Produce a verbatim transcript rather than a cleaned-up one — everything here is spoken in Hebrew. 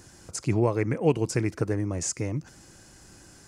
כי הוא הרי מאוד רוצה להתקדם עם ההסכם.